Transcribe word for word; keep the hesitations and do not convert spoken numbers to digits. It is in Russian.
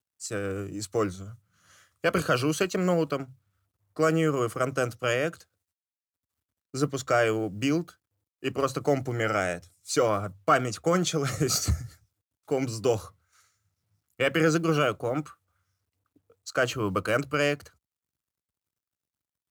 использую. Я прихожу с этим ноутом, клонирую фронтенд-проект, запускаю билд, и просто комп умирает. Все, память кончилась, комп сдох. Я перезагружаю комп, скачиваю бэкэнд-проект,